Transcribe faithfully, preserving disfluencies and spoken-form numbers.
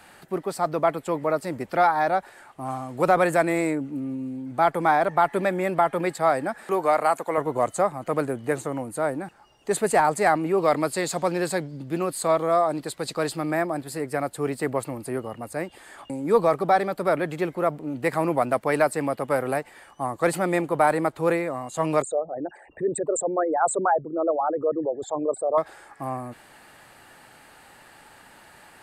पुरको सातो बाटो चोकबाट चाहिँ भित्र आएर गोदावरी जाने बाटोमा आएर बाटोमै मेन बाटोमै छ हैन ठुलो घर रातो कलरको घर छ तपाईले देख्न सक्नुहुन्छ हैन त्यसपछि हाल चाहिँ हामी यो घरमा चाहिँ सफल निर्देशक विनोद सर र अनि त्यसपछि करिश्मा म्याम अनि त्यसपछि एकजना छोरी चाहिँ बस्नुहुन्छ यो घरमा चाहिँ यो घरको बारेमा तपाईहरुले डिटेल कुरा देखाउनु भन्दा पहिला चाहिँ म तपाईहरुलाई करिश्मा म्यामको बारेमा थोरै संघर्ष हैन फिल्म क्षेत्रसम्म यहाँसम्म आइपुग्नलाई उहाँले गर्नुभएको संघर्ष र